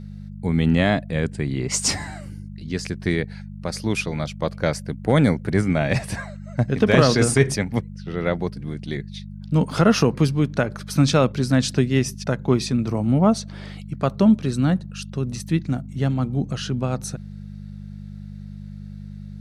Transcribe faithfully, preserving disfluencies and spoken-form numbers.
У меня это есть. Если ты послушал наш подкаст и понял, признай это. Это и правда. Дальше с этим уже работать будет легче. Ну, хорошо, пусть будет так. Сначала признать, что есть такой синдром у вас, и потом признать, что действительно я могу ошибаться.